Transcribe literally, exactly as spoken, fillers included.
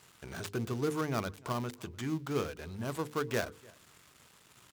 and has been delivering on its promise to do good and never forget.